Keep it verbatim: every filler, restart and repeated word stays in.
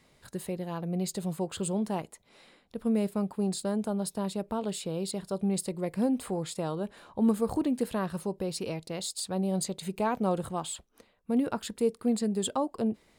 de federale minister van Volksgezondheid. De premier van Queensland, Anastasia Palaszczuk, zegt dat minister Greg Hunt voorstelde om een vergoeding te vragen voor P C R-tests wanneer een certificaat nodig was. Maar nu accepteert Queensland dus ook een